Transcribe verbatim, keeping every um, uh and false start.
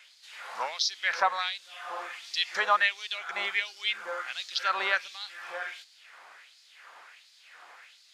Ross yn bech amlaen. Dipyn o newid o gnifio wyn yn y gystadleuaeth yma.